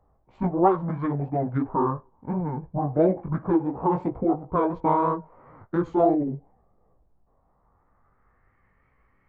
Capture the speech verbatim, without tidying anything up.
Civil Rights Museum was going to get her mm-hmm. revoked because of her support for Palestine. And so